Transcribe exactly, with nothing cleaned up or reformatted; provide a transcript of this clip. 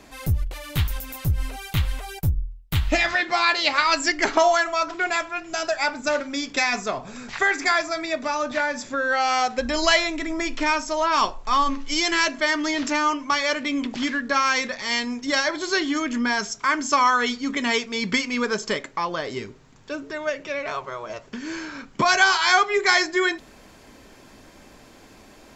Hey everybody, how's it going? Welcome to another episode of Meat Castle. First guys, let me apologize for uh, the delay in getting Meat Castle out. Um, Ian had family in town, my editing computer died, and yeah, it was just a huge mess. I'm sorry, you can hate me, beat me with a stick, I'll let you. Just do it, get it over with. But uh, I hope you guys do enjoy.